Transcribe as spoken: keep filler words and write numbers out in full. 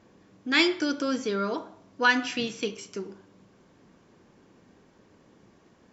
nine two two zero one three six two